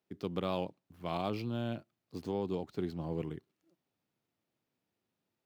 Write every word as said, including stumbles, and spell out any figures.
to bral vážne z dôvodov, o ktorých sme hovorili.